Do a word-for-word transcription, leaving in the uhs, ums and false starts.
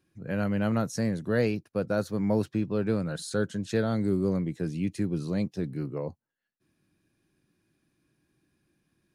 And I mean, I'm not saying it's great, but that's what most people are doing. They're searching shit on Google, and because YouTube is linked to Google,